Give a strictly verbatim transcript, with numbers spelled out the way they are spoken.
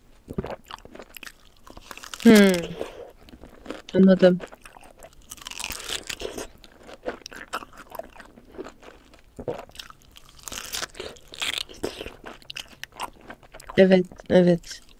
Hımm. Anladım. Evet, evet.